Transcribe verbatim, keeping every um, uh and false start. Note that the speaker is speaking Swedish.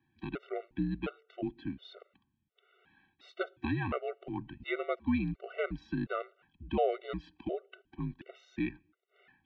från Bibel tvåtusen. Stötta gärna vår podd genom att gå in på hemsidan dagenspodd punkt se.